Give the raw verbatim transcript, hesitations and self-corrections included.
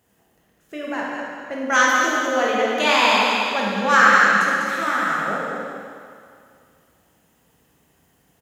ฟิลแบบเป็นบรัชตัวเลยนะแกหวานหวานชุดขาว